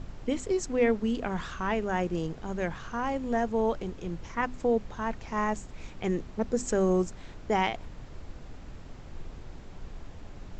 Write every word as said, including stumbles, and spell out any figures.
This is where we are highlighting other high level and impactful podcasts and episodes that